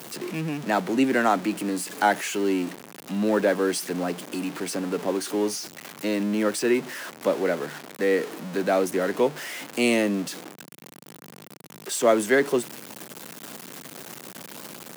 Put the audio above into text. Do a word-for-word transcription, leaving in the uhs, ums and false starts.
Mm-hmm. Now, believe it or not, Beacon is actually more diverse than like eighty percent of the public schools in New York City, but whatever. They, th- that was the article. And so I was very close.